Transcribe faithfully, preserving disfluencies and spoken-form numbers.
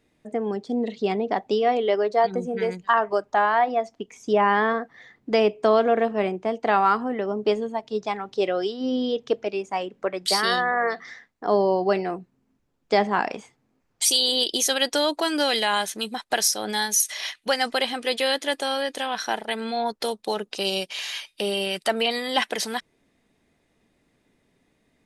de mucha energía negativa y luego ya te sientes Ujú. agotada y asfixiada de todo lo referente al trabajo y luego empiezas a que ya no quiero ir, que pereza ir por Sí. allá o bueno, ya sabes. Sí, y sobre todo cuando las mismas personas, bueno, por ejemplo, yo he tratado de trabajar remoto porque eh, también las personas